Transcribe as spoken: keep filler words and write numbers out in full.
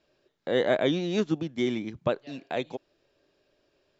I I, I used to be daily, but it, I